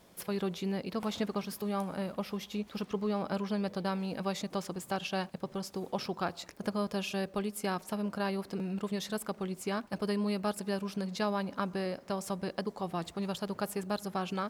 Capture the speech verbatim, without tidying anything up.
swojej rodziny i to właśnie wykorzystują oszuści, którzy próbują różnymi metodami właśnie te osoby starsze po prostu oszukać. Dlatego też policja w całym kraju, w tym również śledzka policja, podejmuje bardzo wiele różnych działań, aby te osoby edukować, ponieważ ta edukacja jest bardzo ważna.